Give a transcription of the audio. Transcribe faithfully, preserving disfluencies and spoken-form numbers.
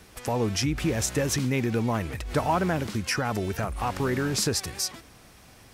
Follow G P S-designated alignment to automatically travel without operator assistance.